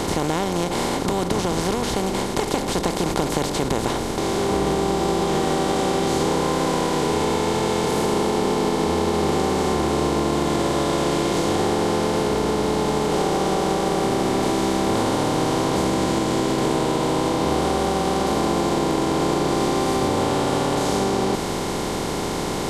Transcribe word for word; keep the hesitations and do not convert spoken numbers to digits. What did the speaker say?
emocjonalnie, było dużo wzruszeń, tak jak przy takim koncercie bywa.